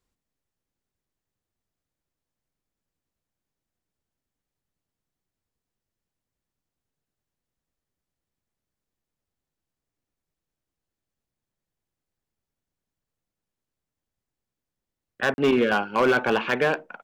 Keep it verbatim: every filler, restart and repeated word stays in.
يا ابني هقول لك على حاجة.